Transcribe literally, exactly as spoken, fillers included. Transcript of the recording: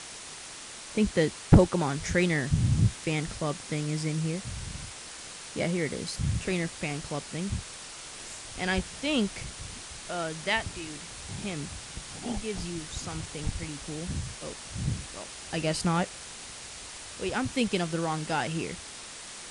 I think the Pokemon Trainer fan club thing is in here. Yeah, here it is. Trainer fan club thing. And I think uh, that dude, him, he gives you something pretty cool. Oh, well, I guess not. Wait, I'm thinking of the wrong guy here.